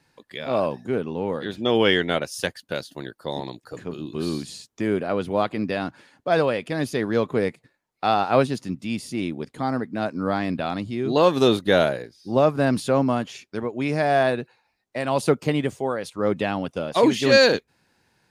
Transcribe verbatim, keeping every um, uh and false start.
Oh, God. Oh, good Lord. There's no way you're not a sex pest when you're calling them caboose. Caboose. Dude, I was walking down. By the way, can I say real quick, uh, I was just in D C with Connor McNutt and Ryan Donahue. Love those guys. Love them so much. There, but we had, and also Kenny DeForest rode down with us. Oh, shit. Doing,